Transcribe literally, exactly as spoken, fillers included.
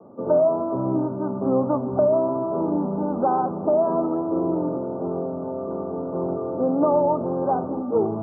You know that I can do